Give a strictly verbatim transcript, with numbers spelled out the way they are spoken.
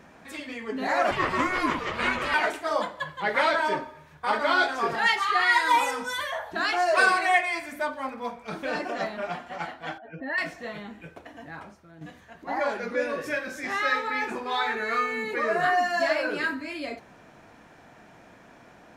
T V with that. Let's go. I got you. I got you. Touchdown. Touchdown. Oh, there it is. It's up on the ball. Touchdown. Touchdown. That was fun. We got the Middle Tennessee State beat Hawaii in their own field. Jamie, I'm video.